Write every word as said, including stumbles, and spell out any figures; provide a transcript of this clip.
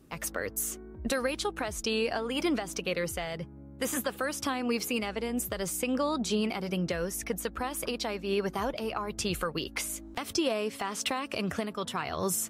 experts. To Rachel Presti, a lead investigator, said, "This is the first time we've seen evidence that a single gene-editing dose could suppress H I V without A R T for weeks. F D A, Fast Track, and clinical trials.